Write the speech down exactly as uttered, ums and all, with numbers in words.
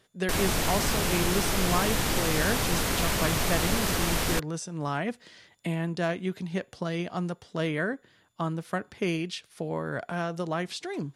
There is also a Listen Live player. Just jump by settings and you hear Listen Live. And uh, you can hit play on the player on the front page for uh, the live stream.